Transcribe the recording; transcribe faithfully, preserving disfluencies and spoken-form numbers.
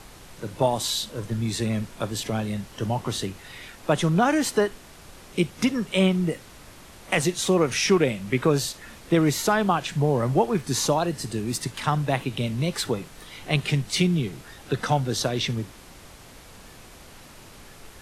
the boss of the Museum of Australian Democracy. But you'll notice that it didn't end as it sort of should end, because there is so much more. And what we've decided to do is to come back again next week and continue the conversation with